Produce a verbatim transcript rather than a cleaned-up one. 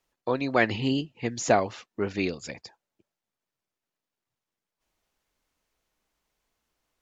only when he himself reveals it.